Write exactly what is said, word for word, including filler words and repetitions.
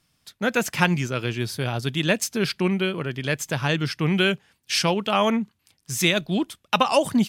ne, das kann dieser Regisseur. Also die letzte Stunde oder die letzte halbe Stunde Showdown, sehr gut, aber auch nicht